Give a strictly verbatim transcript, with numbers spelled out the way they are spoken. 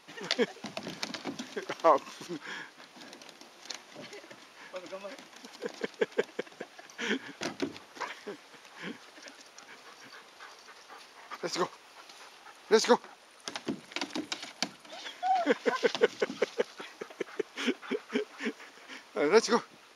Kahapon. Pagkamay. Let's go. Let's go. Let's go.